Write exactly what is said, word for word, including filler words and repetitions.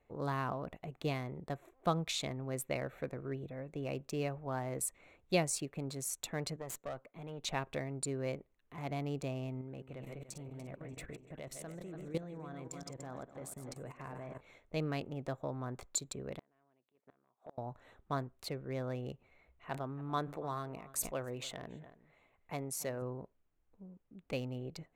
loud. Again, the function was there for the reader. The idea was, yes, you can just turn to this book, any chapter, and do it at any day and make it a fifteen-minute retreat. But if somebody really wanted to develop this into a habit, they might need the whole month to do it. And I want to give them a whole month to really have a month-long exploration. And so they need